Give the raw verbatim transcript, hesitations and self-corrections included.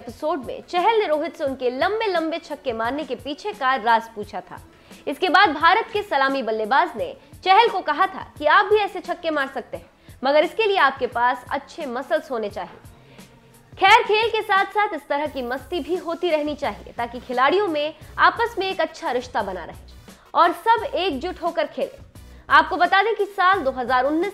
Episode में चहल ने रोहित से उनके लंबे लंबे छक्के मारने के पीछे का राज पूछा था। इसके बाद भारत के सलामी बल्लेबाज ने चहल को कहा था कि आप भी ऐसे छक्के मार सकते हैं, मगर इसके लिए आपके पास अच्छे मसल्स होने चाहिए। खैर, खेल के साथ साथ इस तरह की मस्ती भी होती रहनी चाहिए ताकि खिलाड़ियों में आपस में एक अच्छा रिश्ता बना रहे और सब एकजुट होकर खेलें। आपको बता दें कि साल दो हज़ार उन्नीस